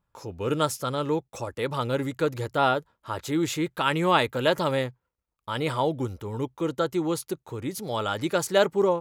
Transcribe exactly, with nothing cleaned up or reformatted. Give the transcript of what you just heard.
खबर नासतना लोक खोटें भांगर विकत घेतात हाचेविशीं काणयो आयकल्यात हांवें, आनी हांव गुंतवणूक करतां ती वस्त खरीच मोलादीक आसल्यार पुरो.